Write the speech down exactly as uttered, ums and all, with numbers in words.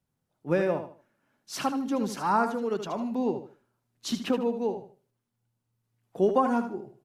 왜요? 삼중 사중으로 전부 지켜보고 고발하고